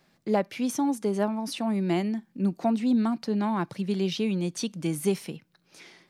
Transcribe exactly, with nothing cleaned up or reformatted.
La puissance des inventions humaines nous conduit maintenant à privilégier une éthique des effets.